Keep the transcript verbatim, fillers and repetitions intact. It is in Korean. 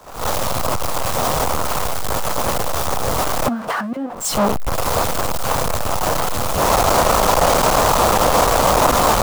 아, 당연하지.